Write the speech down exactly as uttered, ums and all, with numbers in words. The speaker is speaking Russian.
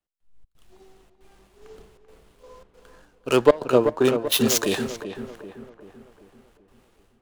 Рыбалка в Украинске.